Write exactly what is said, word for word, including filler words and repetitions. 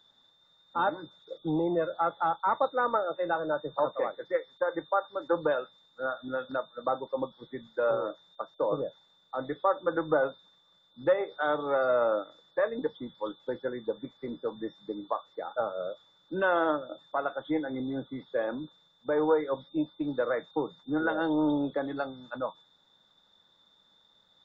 At, miner, at uh, apat lamang ang kailangan natin sa katawan. Okay. Kasi sa Department of Health, na, na, na, na bago ka mag-proceed, uh, Pastor, yes. Ang Department of Health, they are uh, telling the people, especially the victims of this Dengvaxia, uh-huh. na palakasin ang immune system by way of eating the right food. Yun yeah. lang ang kanilang ano,